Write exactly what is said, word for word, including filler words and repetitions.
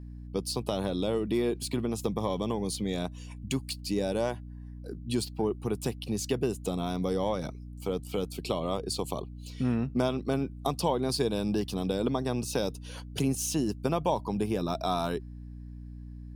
sånt där heller. Och det skulle vi nästan behöva någon som är duktigare just på, på de tekniska bitarna än vad jag är. För att, för att förklara i så fall. Mm. Men, men antagligen så är det en liknande, eller man kan säga att principerna bakom det hela är